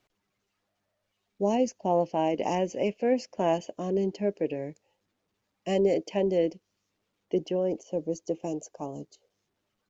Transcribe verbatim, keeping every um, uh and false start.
Wise qualified as a first-class on-interpreter and attended the Joint Service Defense College.